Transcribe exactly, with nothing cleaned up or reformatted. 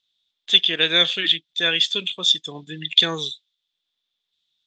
Tu sais que la dernière fois que j'ai écouté Ariston, je crois c'était en deux mille quinze.